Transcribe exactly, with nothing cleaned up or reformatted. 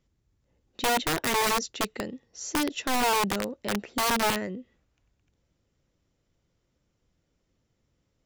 ginger onions chicken, Sichuan noodle, and plain naan.